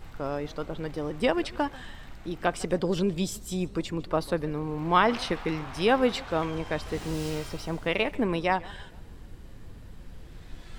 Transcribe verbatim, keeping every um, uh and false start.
и что должна делать девочка, и как себя должен вести почему-то по-особенному мальчик или девочка. Мне кажется, это не совсем корректным, и я